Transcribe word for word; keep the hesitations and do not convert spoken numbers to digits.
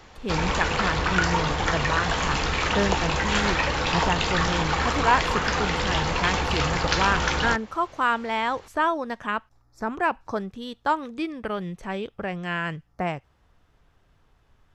เห็นจากทางอีเมลกันบ้างค่ะเริ่มกันที่อาจารย์โกเมนภัทรสุทธิกุลชัยนะคะเขียนมาบอกว่าอ่านข้อความแล้วเศร้านะครับสำหรับคนที่ต้องดิ้นรนใช้แรงงานแต่